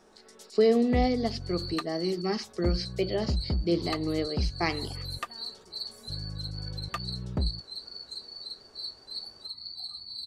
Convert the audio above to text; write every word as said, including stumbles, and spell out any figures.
Fue una de las propiedades más prósperas de la Nueva España.